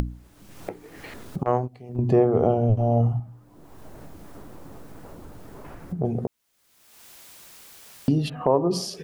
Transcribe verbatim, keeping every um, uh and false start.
ممكن تبقى مفيش خالص.